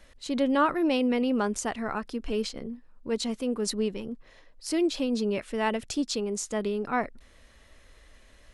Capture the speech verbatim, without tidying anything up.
She did not remain many months at her occupation, which I think was weaving, soon changing it for that of teaching and studying art.